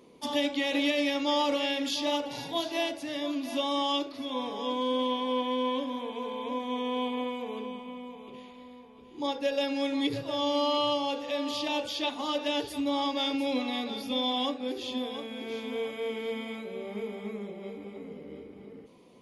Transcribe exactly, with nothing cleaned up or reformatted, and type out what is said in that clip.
گریه ما رو امشب خودت امضا کن، ما دلمون میخواد امشب شهادت ناممون امضا بشه.